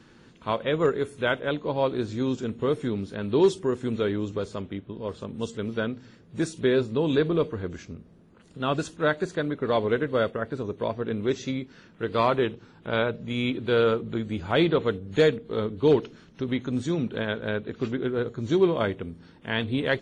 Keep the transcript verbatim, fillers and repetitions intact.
However, if that alcohol is used in perfumes, and those perfumes are used by some people or some Muslims, then this bears no label of prohibition. Now, this practice can be corroborated by a practice of the Prophet in which he regarded uh, the, the, the, the hide of a dead uh, goat to be consumed. Uh, uh, it could be a consumable item, and he actually